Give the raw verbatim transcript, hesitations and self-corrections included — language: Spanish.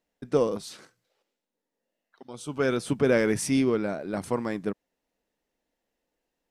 de todos. Como súper, súper agresivo la, la forma de interpretar.